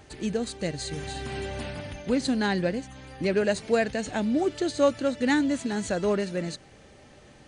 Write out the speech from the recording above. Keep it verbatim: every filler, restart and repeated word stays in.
y dos tercios. Wilson Álvarez le abrió las puertas a muchos otros grandes lanzadores venezolanos.